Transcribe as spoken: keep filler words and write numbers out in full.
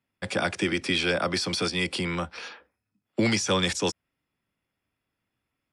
nejaké aktivity, že aby som sa s niekým úmyselne chcel